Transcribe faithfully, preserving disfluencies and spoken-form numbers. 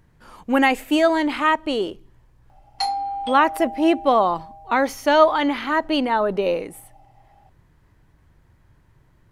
When I feel unhappy, lots of people are so unhappy nowadays.